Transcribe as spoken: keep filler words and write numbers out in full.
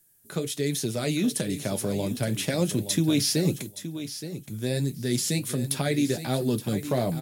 Coach Dave says, I used Tidy Cal for a long time, challenged with two-way sync. Then they sync from Tidy to Outlook, no problem.